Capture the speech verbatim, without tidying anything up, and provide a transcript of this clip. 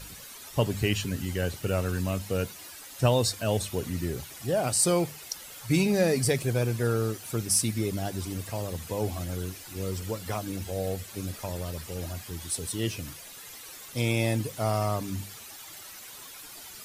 publication that you guys put out every month, but tell us else what you do. Yeah, so being the executive editor for the C B A magazine, the Colorado Bowhunter, was what got me involved in the Colorado Bowhunters Association. And um,